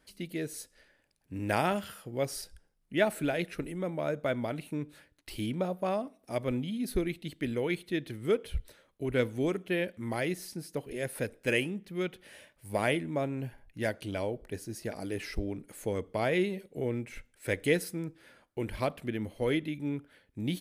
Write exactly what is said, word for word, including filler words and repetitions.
Wichtiges nach, was ja vielleicht schon immer mal bei manchen Thema war, aber nie so richtig beleuchtet wird oder wurde, meistens doch eher verdrängt wird, weil man ja glaubt, es ist ja alles schon vorbei und vergessen und hat mit dem heutigen nicht